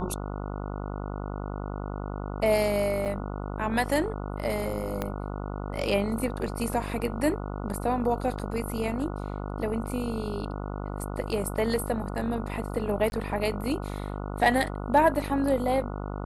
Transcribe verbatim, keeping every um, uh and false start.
آه عامة، آه يعني انتي بتقولتيه صح جدا، بس طبعا بواقع خبرتي يعني، لو انتي است... يعني ستيل لسه مهتمة بحتة اللغات والحاجات دي، فأنا بعد الحمد لله